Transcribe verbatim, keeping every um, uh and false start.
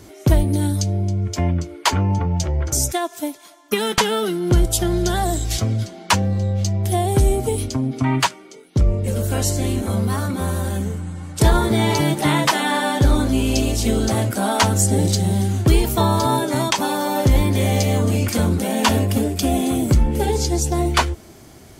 right now. Stop it, you're doing way too much, baby. You're the first thing on my mind. Don't act like I don't need you like oxygen. We fall apart and then we come back again. It's just like